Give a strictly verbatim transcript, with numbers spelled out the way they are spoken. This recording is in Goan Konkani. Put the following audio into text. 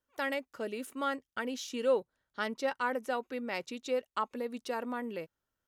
ताणें खलीफमान आनी शिरोव हांचे आड जावपी मॅचींचेर आपले विचार मांडले.